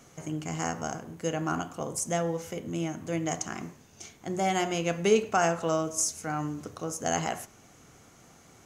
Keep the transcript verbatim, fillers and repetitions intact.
I think I have a good amount of clothes that will fit me during that time. And then I make a big pile of clothes from the clothes that I have.